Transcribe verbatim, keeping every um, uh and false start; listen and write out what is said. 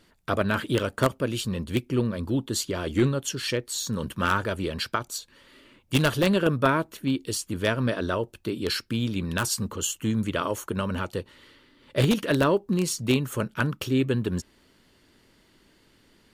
aber nach ihrer körperlichen Entwicklung ein gutes Jahr jünger zu schätzen und mager wie ein Spatz, die nach längerem Bad, wie es die Wärme erlaubte, ihr Spiel im nassen Kostüm wieder aufgenommen hatte, erhielt Erlaubnis, den von anklebendem